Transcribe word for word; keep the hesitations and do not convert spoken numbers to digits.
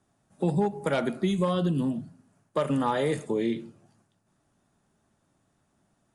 ਉਹ ਪ੍ਰਗਤੀਵਾਦ ਨੂੰ ਪਰਨਾਏ ਹੋਏ